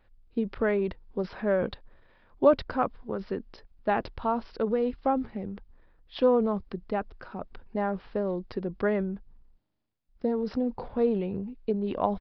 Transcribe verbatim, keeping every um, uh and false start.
he prayed was heard. What cup was it that passed away from him? Sure not the death cup now filled to the brim. There was no quailing in the awful